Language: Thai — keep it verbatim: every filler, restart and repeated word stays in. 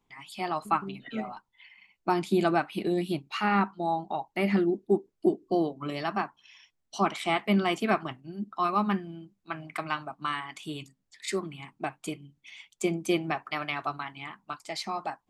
นะแค่เราฟังอย่างเดียวอะบางทีเราแบบเออเห็นภาพมองออกได้ทะลุปุบปุโป่งเลยแล้วแบบพอดแคสต์เป็นอะไรที่แบบเหมือนออยว่ามันมันกำลังแบบมาเทรนด์ช่วงเนี้ยแบบเจนเจนเจนแบบแนวแนวประมาณเนี้ยมักจะชอบแบบ